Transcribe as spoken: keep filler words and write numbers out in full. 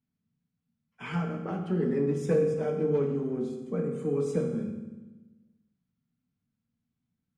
had a battering in the sense that they were used twenty-four seven.